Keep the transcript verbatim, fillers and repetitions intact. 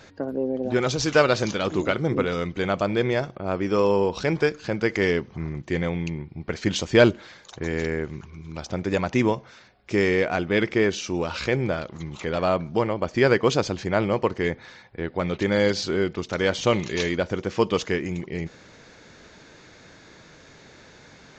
De verdad. Yo no sé si te habrás enterado tú, Carmen, pero en plena pandemia ha habido gente, gente que mm, tiene un, un perfil social eh, bastante llamativo, que al ver que su agenda quedaba, bueno, vacía de cosas al final, ¿no? Porque eh, cuando tienes, eh, tus tareas son eh, ir a hacerte fotos que... In, in,